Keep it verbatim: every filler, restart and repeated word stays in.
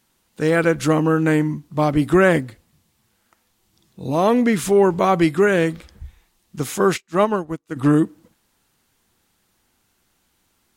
they had a drummer named Bobby Gregg. Long before Bobby Gregg, the first drummer with the group,